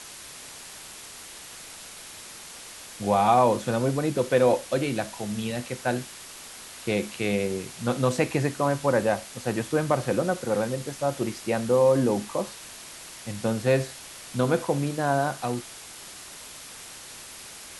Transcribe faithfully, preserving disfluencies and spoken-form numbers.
Wow, suena muy bonito, pero oye, ¿y la comida qué tal? Que, que no, no sé qué se come por allá. O sea, yo estuve en Barcelona, pero realmente estaba turisteando low cost. Entonces, no me comí nada.